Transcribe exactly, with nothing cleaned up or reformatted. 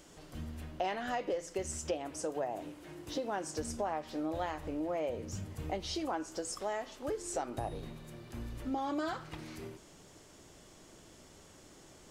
Anna Hibiscus stamps away. She wants to splash in the laughing waves, and she wants to splash with somebody. Mama?